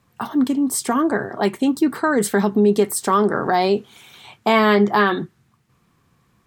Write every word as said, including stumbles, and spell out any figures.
oh, I'm getting stronger. Like, thank you, courage, for helping me get stronger, right? And um,